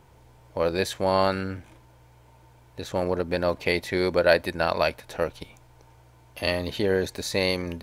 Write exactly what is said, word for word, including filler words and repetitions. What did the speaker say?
Or this one. This one would have been okay too, but I did not like the turkey. And here is the same